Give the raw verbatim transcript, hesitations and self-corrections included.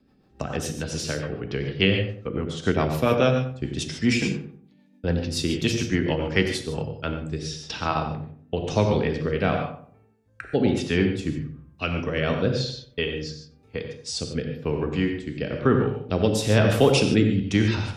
That isn't necessarily what we're doing here, but we'll just go down further to distribution. Then you can see distribute on Creator Store, and this tab or toggle is grayed out. What we need to do to ungray out this is hit submit for review to get approval. Now once here, unfortunately, you do have